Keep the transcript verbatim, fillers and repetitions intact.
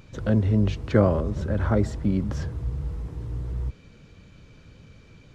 Unhinged jaws at high speeds.